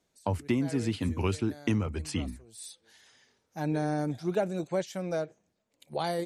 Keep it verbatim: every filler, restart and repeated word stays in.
auf den Sie sich in Brüssel immer beziehen.